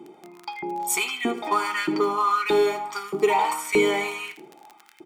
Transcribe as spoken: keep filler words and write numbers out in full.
Si no fuera por tu gracia y